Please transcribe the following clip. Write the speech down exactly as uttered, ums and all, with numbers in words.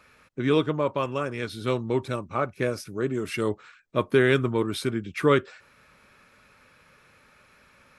If you look him up online, he has his own Motown podcast and radio show up there in the Motor City, Detroit.